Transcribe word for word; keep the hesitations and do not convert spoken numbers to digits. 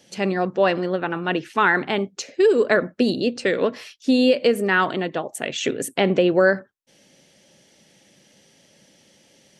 ten-year-old boy and we live on a muddy farm. And two, or B, two, he is now in adult size shoes and they were